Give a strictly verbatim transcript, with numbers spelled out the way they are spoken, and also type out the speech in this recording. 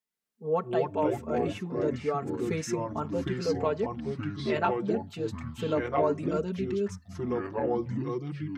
what type of uh, issue that you are facing on particular project, and after that just fill up all the other details.